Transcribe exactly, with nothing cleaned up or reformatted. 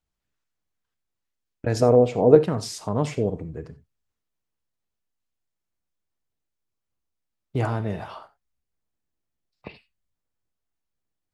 Rezervasyon alırken sana sordum dedim. Yani